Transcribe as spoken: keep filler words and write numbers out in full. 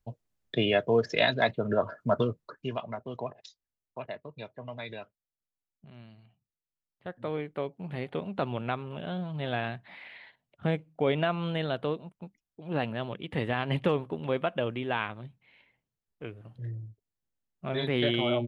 Thì à, tôi sẽ ra trường được, mà tôi hy vọng là tôi có thể có thể tốt nghiệp trong năm nay được. Ừ. Chắc Ừ. tôi tôi cũng thấy tôi cũng tầm một năm nữa nên là hơi cuối năm nên là tôi cũng cũng cũng dành ra một ít thời gian nên tôi cũng mới bắt đầu đi làm ấy. Ừ. Ừ. Vâng, Thế, thì thế thôi ông